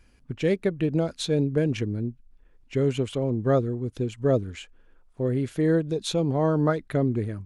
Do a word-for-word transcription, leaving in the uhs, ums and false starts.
But Jacob did not send Benjamin, Joseph's own brother, with his brothers, for he feared that some harm might come to him.